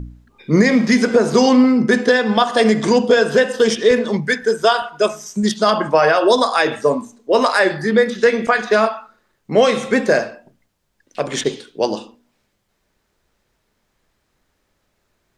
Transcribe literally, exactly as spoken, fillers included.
Nimm diese Person, bitte macht eine Gruppe, setzt euch in und bitte sagt, dass es nicht Nabil war, ja? Wallah Eid sonst. Wallah Eid, die Menschen denken falsch, ja? Mois, bitte. Abgeschickt, Wallah.